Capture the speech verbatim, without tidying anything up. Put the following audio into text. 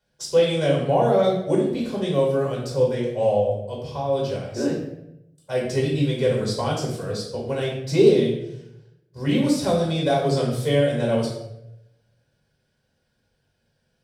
explaining that Mara wouldn't be coming over until they all apologized. Good. I didn't even get a response at first, but when I did, Bree was telling me that was unfair and that I was